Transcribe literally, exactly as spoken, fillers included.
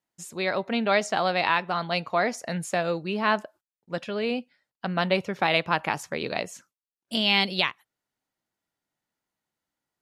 we are opening doors to Elevate Ag, the online course. And so we have literally a Monday through Friday podcast for you guys. And yeah,